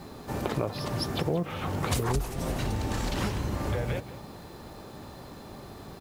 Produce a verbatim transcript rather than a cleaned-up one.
Lass uns drauf, okay.